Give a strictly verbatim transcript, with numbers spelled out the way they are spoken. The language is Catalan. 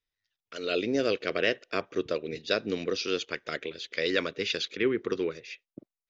En la línia del cabaret ha protagonitzat nombrosos espectacles, que ella mateixa escriu i produeix.